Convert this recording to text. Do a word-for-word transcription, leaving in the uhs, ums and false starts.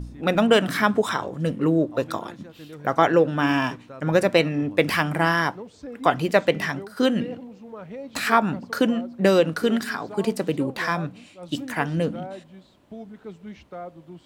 มันต้องเดินข้ามภูเขาหนึ่งลูกไปก่อนแล้วก็ลงมาแล้วมันก็จะเป็นเป็นทางราบก่อนที่จะเป็นทางขึ้นถ้ำขึ้นเดินขึ้นเขาเพื่อที่จะไปดูถ้ำอีกครั้งหนึ่ง